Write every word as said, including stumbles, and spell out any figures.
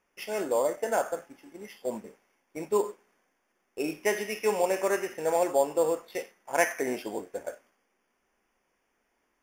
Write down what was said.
সঙ্গে লড়াইতে না আপনার কিছু জিনিস কমবে। কিন্তু এইটা যদি কেউ মনে করে যে সিনেমা হল বন্ধ হচ্ছে, আর একটা জিনিসও বলতে হয়,